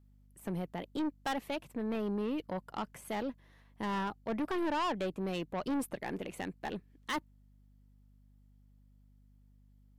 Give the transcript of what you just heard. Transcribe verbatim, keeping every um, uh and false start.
som heter Imperfekt med mig My och Axel. Uh, och du kan höra av dig till mig på Instagram till exempel.